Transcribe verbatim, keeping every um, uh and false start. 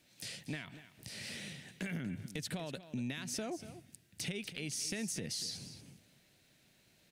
Now, it's called NASA Take a Census.